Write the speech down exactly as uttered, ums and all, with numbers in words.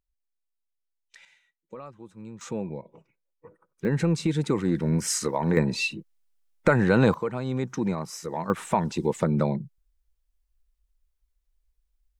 柏拉图曾经说过，人生其实就是一种死亡练习，但是人类何尝因为注定要死亡而放弃过奋斗呢？